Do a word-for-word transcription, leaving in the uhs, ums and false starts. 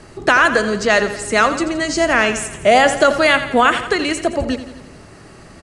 Publicada no Diário Oficial de Minas Gerais. Esta foi a quarta lista publicada